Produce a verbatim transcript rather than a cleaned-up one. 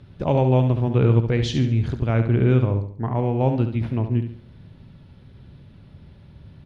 Alle landen van de Europese Unie gebruiken de euro, maar alle landen die vanaf nu